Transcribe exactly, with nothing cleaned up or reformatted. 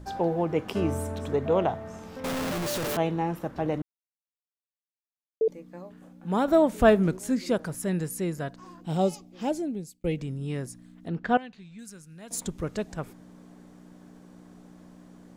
People hold the keys to the dollar. Ministry of Finance, the Parliament. Mother of five Mexixia Kasende says that her house hasn't been sprayed in years and currently uses nets to protect her.